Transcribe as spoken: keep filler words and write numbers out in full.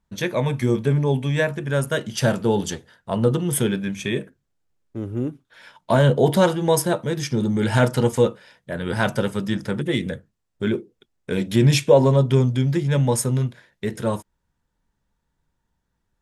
olacak ama gövdemin olduğu yerde biraz daha içeride olacak. Anladın mı söylediğim şeyi? Hı hı. Aynen o tarz bir masa yapmayı düşünüyordum. Böyle her tarafı, yani böyle her tarafa değil tabii de, yine böyle e, geniş bir alana döndüğümde yine masanın etrafı